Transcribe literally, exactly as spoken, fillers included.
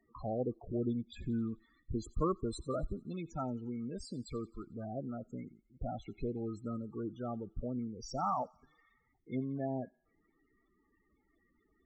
called according to His purpose. But I think many times we misinterpret that, and I think Pastor Kittle has done a great job of pointing this out, in that